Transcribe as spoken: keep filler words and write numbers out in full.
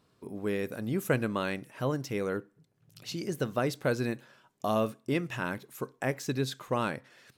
with a new friend of mine, Helen Taylor. She is the Vice President of Impact for Exodus Cry.